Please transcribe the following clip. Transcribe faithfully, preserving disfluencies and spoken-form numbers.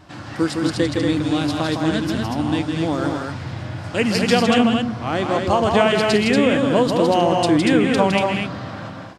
First mistake they made in the last five minutes, and I'll make more. Ladies and gentlemen, I apologize to you, and most of all to you, Tony.